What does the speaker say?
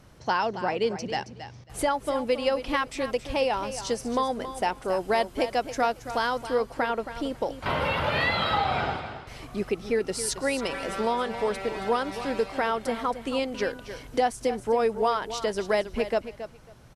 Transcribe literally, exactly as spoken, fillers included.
plowed right into them. Cell phone video captured the chaos just moments after a red pickup truck plowed through a crowd of people. You could hear the screaming as law enforcement runs through the crowd to help the injured. Dustin Broy watched as a red pickup